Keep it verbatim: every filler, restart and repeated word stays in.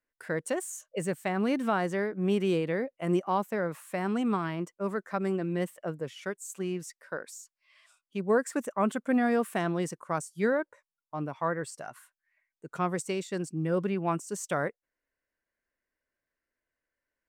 Curtis is a family advisor, mediator, and the author of Family Mind, Overcoming the Myth of the Shirt Sleeves Curse. He works with entrepreneurial families across Europe on the harder stuff, the conversations nobody wants to start,